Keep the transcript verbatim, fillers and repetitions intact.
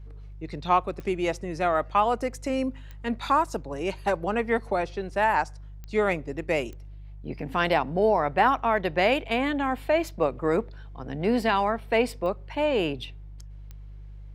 You can talk with the P B S NewsHour politics team and possibly have one of your questions asked during the debate. You can find out more about our debate and our Facebook group on the NewsHour Facebook page.